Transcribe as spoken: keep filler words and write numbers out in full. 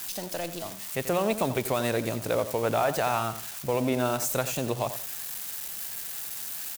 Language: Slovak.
tento región. Je to veľmi komplikovaný región, treba povedať, a bolo by na strašne dlho.